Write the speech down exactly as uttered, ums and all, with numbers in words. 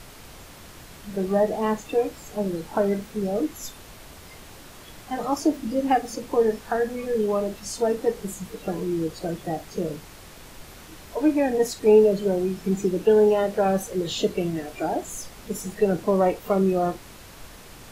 The red asterisks are the required fields. And also, if you did have a supported card reader and you wanted to swipe it, this is the point where you would swipe that too. Over here on this screen is where you can see the billing address and the shipping address. This is going to pull right from your